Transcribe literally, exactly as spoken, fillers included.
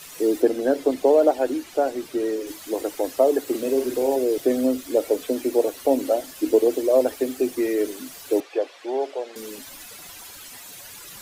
eh, terminar con todas las aristas y que los responsables primero de todo tengan la sanción que corresponda, y por otro lado la gente que, que actuó con